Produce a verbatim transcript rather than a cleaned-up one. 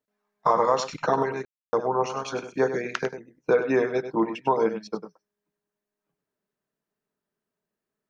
Argazki-kamerekin egun osoan selfieak egiten ibiltzeari ere turismo deritzote.